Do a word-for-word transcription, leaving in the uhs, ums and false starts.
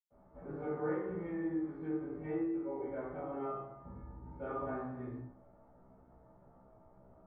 This is a great community. This is just a taste of what we got coming up. South Lansing.